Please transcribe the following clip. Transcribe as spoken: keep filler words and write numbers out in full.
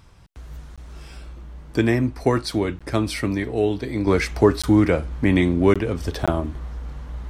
The name Portswood comes from the Old English "Portswuda", meaning "wood of the town".